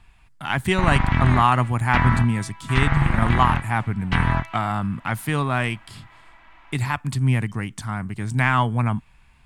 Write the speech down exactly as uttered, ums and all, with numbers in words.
I feel like a lot of what happened to me as a kid, and a lot happened to me. Um, I feel like it happened to me at a great time because now when I'm